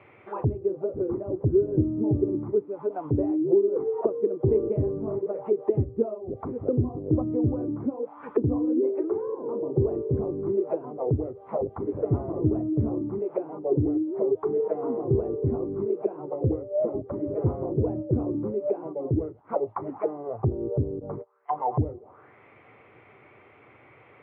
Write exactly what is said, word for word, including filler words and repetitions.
My niggas up to no good, smoking them switches and I'm backwood, fucking them thick ass hoes, I get that dough. The motherfucking West Coast is all a nigga know. I'm a West Coast nigga, I'm a West Coast nigga, I'm a West Coast nigga, I'm a West Coast nigga, I'm a West Coast nigga, I'm a West Coast nigga, I'm a West Coast nigga, I'm a West Coast nigga, I'm a West